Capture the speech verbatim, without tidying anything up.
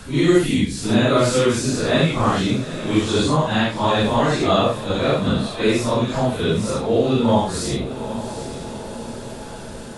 We refuse to lend our services to any party which does not act by authority of a government based on the confidence of all the democracy.